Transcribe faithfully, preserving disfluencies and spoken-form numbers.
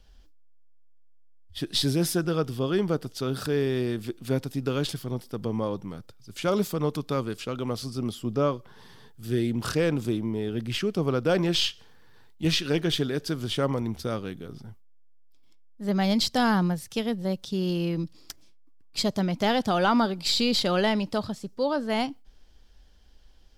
ש, שזה סדר הדברים, ואתה צריך, ו, ואתה תידרש לפנות את הבמה עוד מעט. אז אפשר לפנות אותה, ואפשר גם לעשות את זה מסודר, ועם חן ועם רגישות, אבל עדיין יש, יש רגע של עצב, ושם נמצא הרגע הזה. זה מעניין שאתה מזכיר את זה, כי כשאתה מתאר את העולם הרגשי שעולה מתוך הסיפור הזה,